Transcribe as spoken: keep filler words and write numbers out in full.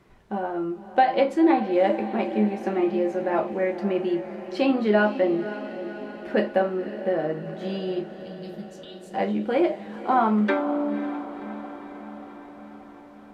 Um, but it's an idea. It might give you some ideas about where to maybe change it up and put them the G as you play it. Um,